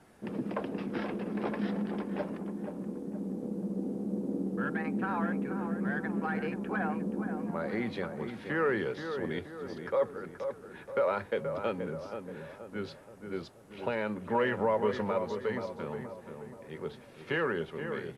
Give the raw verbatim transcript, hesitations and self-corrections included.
Burbank Tower to American Flight eight twelve. My agent was furious when he discovered that I had done this, this, this planned grave robbers from outer space film. He was furious with me.